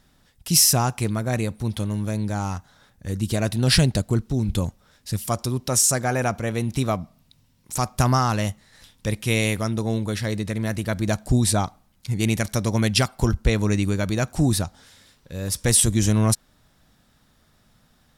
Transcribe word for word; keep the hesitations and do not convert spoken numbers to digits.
Chissà che magari appunto non venga eh, dichiarato innocente a quel punto, se è fatta tutta sta galera preventiva fatta male, perché quando comunque c'hai determinati capi d'accusa vieni trattato come già colpevole di quei capi d'accusa, eh, spesso chiuso in una